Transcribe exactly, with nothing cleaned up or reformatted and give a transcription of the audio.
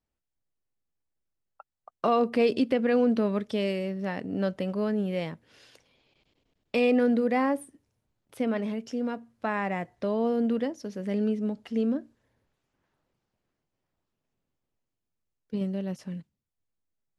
Ok, y te pregunto, porque o sea, no tengo ni idea. ¿En Honduras se maneja el clima para todo Honduras? O sea, ¿es el mismo clima dependiendo de la zona?